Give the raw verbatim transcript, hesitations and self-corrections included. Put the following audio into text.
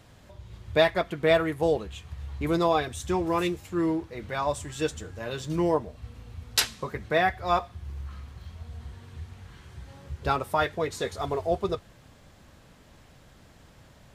back up to battery voltage, even though I am still running through a ballast resistor. That is normal. Hook it back up down to five point six. I'm going to open the